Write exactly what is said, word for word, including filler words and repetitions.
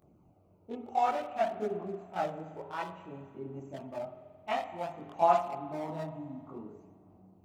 Imported capital goods prices were unchanged in December, as was the cost of loaner vehicles.